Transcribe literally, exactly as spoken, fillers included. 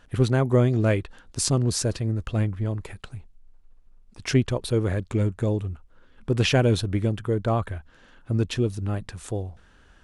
It was now growing late. The sun was setting in the plain beyond Ketley. The treetops overhead glowed golden, but the shadows had begun to grow darker, and the chill of the night to fall.